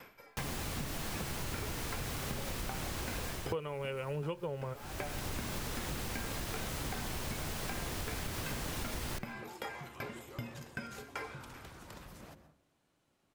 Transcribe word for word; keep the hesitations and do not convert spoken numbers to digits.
Pô, não, é um jogão, mano.